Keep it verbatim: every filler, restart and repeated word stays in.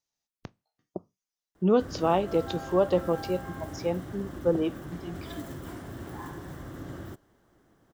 Nur zwei der zuvor deportierten Patienten überlebten den Krieg.